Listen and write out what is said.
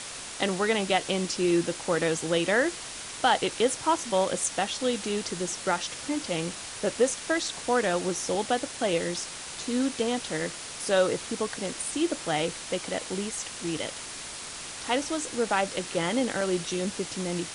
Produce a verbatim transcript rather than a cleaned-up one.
and we're going to get into the quartos later, but it is possible, especially due to this brushed printing, that this first quarto was sold by the players to Danter, so if people couldn't see the play, they could at least read it. Titus was revived again in early June fifteen ninety-four.